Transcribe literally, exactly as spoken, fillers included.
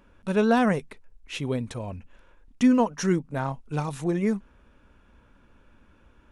"But Alaric," she went on, "do not droop now, love, will you?"